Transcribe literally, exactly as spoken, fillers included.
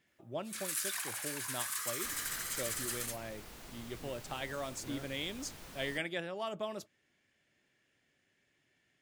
one point six for holes not played. So if you win, like, you, you pull a tiger on Stephen yeah. Ames, now you're going to get a lot of bonus.